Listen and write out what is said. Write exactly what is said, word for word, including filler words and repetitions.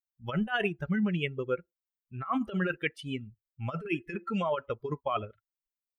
வண்டாரி தமிழ்மணி என்பவர் நாம் தமிழர் கட்சியின் மதுரை தெற்கு மாவட்ட பொறுப்பாளர்.